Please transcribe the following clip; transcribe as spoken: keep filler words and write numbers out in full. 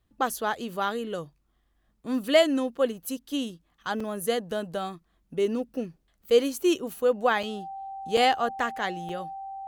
Kpasoa ivoire lo nvlenu politiki anoinze dandan benukun Félicité Houphouët-Boigny yɛ ɔ́tákaliɔ